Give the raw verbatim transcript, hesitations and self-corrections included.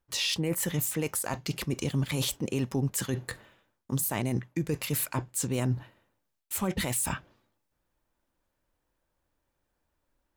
schnellt sie reflexartig mit ihrem rechten Ellbogen zurück, um seinen Übergriff abzuwehren. Volltreffer.